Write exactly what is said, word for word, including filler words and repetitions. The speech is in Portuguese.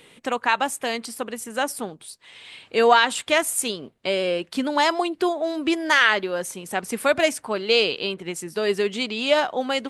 trocar bastante sobre esses assuntos. Eu acho que assim, é, que não é muito um binário, assim, sabe? Se for para escolher entre esses dois, eu diria uma